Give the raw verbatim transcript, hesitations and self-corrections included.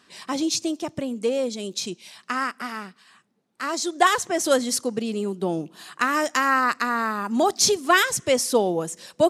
A gente tem que aprender, gente, a, a, a ajudar as pessoas a descobrirem o dom, a, a, a motivar as pessoas. Porque